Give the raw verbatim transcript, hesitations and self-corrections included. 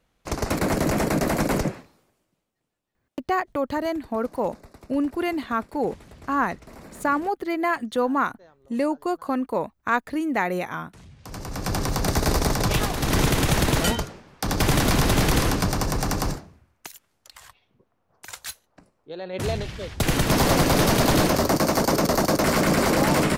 ᱮᱴᱟᱜ ᱴᱚᱴᱷᱟ ᱨᱮᱱ ᱦᱚᱲᱠᱚ ᱩᱱᱠᱩᱨᱮᱱ ᱦᱟᱹᱠᱩ ᱟᱨ ᱥᱟᱹᱢᱩᱫ ᱨᱮᱱᱟᱜ ᱡᱚᱢᱟᱜ ᱞᱟᱹᱣᱠᱟᱹ ᱠᱷᱚᱱ ᱠᱚ ᱟᱹᱠᱷᱨᱤᱧ ᱫᱟᱲᱮᱭᱟᱜᱼᱟ ᱾